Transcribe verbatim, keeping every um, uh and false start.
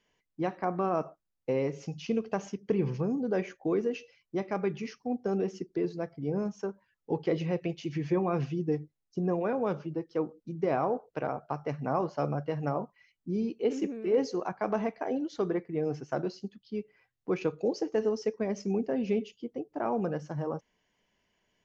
e acaba é, sentindo que está se privando das coisas e acaba descontando esse peso na criança, ou quer de repente viver uma vida que não é uma vida que é o ideal para paternal, sabe, maternal, e esse uhum. peso acaba recaindo sobre a criança, sabe? Eu sinto que, poxa, com certeza você conhece muita gente que tem trauma nessa relação.